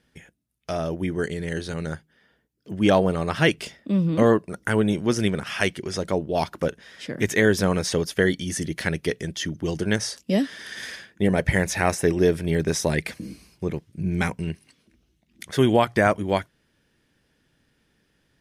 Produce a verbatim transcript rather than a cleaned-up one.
uh, we were in Arizona, we all went on a hike. Mm-hmm. Or I wouldn't, it wasn't even a hike. It was like a walk, but sure. It's Arizona, so it's very easy to kind of get into wilderness. Yeah. Near my parents' house, they live near this like little mountain. So we walked out, we walked